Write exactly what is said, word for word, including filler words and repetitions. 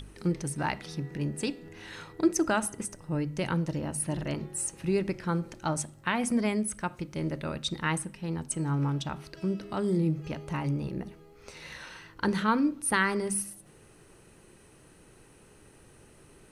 und das weibliche Prinzip. Und zu Gast ist heute Andreas Renz, früher bekannt als Eisenrenz, Kapitän der deutschen Eishockey-Nationalmannschaft und Olympiateilnehmer. Anhand seines